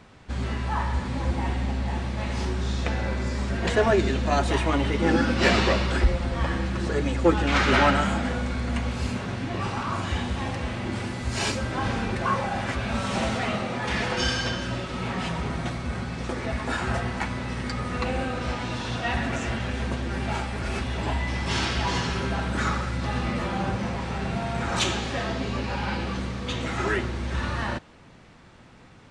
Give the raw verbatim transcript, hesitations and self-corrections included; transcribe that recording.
Is that why you did pass this one if you can? Yeah, no problem. Save me hoiking onto one arm.